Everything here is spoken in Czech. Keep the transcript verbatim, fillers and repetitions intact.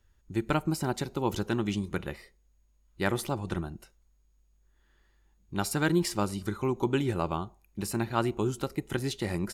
Vypravme se na Čertovo Vřeteno v Jižních Brdech. Jaroslav Hodrment. Na severních svazích vrcholu Kobylí hlava, kde se nachází pozůstatky tvrziště Hengst,